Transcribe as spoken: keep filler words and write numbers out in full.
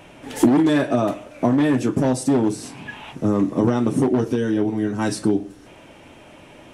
We met uh, our manager, Paul Steele, was um, around the Fort Worth area when we were in high school.